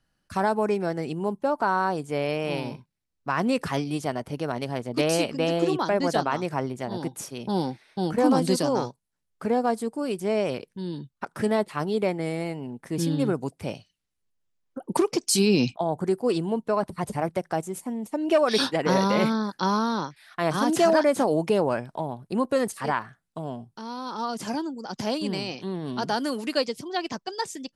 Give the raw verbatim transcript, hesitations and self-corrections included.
갈아버리면은 잇몸뼈가 이제 어. 많이 갈리잖아. 되게 많이 갈리잖아. 그치. 내, 근데 내 그러면 안 이빨보다 되잖아. 많이 갈리잖아. 어, 그치? 어, 어, 그러면 안 되잖아. 그래가지고, 그래가지고 이제 음, 아, 그날 당일에는 그 식립을 음. 못 해. 그렇겠지. 어, 그리고 잇몸뼈가 다 자랄 때까지 한 삼 개월을 기다려야 돼. 아, 아, 아니야, 아, 자라, 자, 삼 개월에서 오 개월. 어, 잇몸뼈는 에, 자라. 어, 아, 아, 잘하는구나. 아, 응, 다행이네. 아, 응. 나는 우리가 이제 성장이 다 끝났으니까